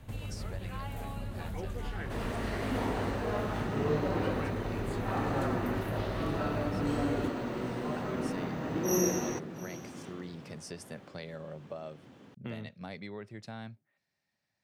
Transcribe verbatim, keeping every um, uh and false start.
It's spinning. Rank three consistent player or above, then mm. it might be worth your time.